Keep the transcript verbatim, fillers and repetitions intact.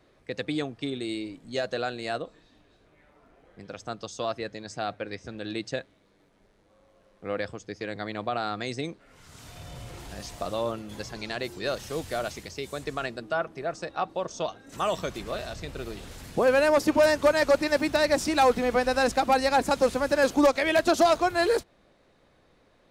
que te pilla un kill y ya te la han liado. Mientras tanto, Soaz ya tiene esa perdición del Liche. Gloria Justicia en camino para Amazing. Espadón de Sanguinaria. Y cuidado, Shulk, que ahora sí que sí. Quentin van a intentar tirarse a por Soaz. Mal objetivo, ¿eh? Así entre tú y yo. Pues veremos si pueden con Echo. Tiene pinta de que sí. La última para intentar escapar. Llega el salto. Se mete en el escudo. ¡Qué bien lo ha hecho Soaz con el...